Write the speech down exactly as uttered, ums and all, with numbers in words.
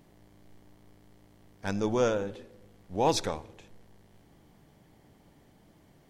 And the Word was God.